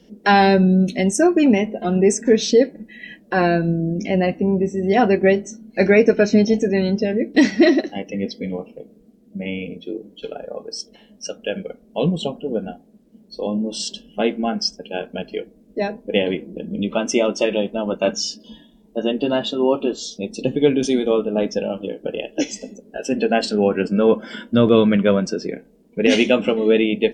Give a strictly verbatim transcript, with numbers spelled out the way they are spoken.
Um, and so we met on this cruise ship. Um, and I think this is, yeah, the great, a great opportunity to do an interview. I think it's been what, like May, June, July, August, September, almost October now. So almost five months that I've met you. Yeah. But yeah, we, I mean, you can't see outside right now, but that's, that's international waters. It's difficult to see with all the lights around here. But yeah, that's, that's, that's international waters. No, no government governs us here. But yeah, we come from a very different